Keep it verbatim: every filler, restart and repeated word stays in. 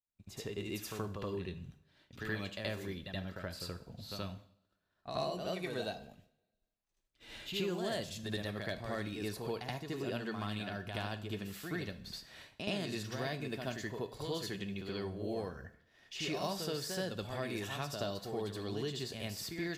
it's foreboding in pretty much every Democrat circle. So I'll, I'll give her that one. She alleged that the Democrat Party is, quote, actively undermining our God-given freedoms and is dragging the country, quote, closer to nuclear war. She also said the party is hostile towards religious and spiritual